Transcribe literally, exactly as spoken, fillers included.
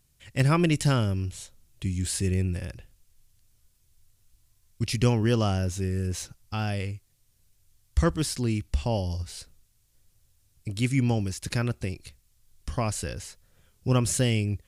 And how many times do you sit in that? What you don't realize is I purposely pause and give you moments to kind of think, process what I'm saying